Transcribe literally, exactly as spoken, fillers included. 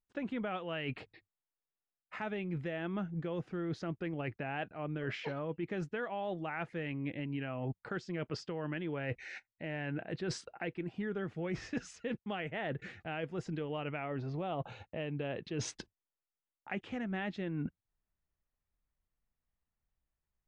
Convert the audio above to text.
thinking about like having them go through something like that on their show, because they're all laughing and, you know, cursing up a storm anyway. And I just, I can hear their voices in my head. Uh, I've listened to a lot of hours as well. And uh, just, I can't imagine